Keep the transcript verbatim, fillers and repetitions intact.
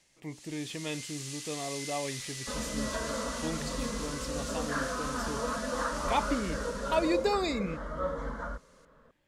który się męczył z lutem, ale udało im się wycisnąć punkcik w końcu na samym końcu. Kapi, how you doing?